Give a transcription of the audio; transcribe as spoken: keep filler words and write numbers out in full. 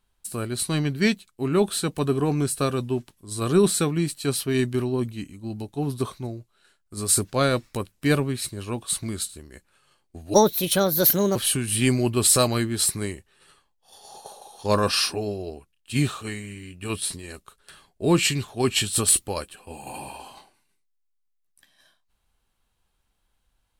Лесной медведь улегся под огромный старый дуб, зарылся в листья своей берлоги и глубоко вздохнул, засыпая под первый снежок с мыслями. Вот сейчас засну на всю зиму до самой весны. Хорошо, тихо идет снег. Очень хочется спать. О.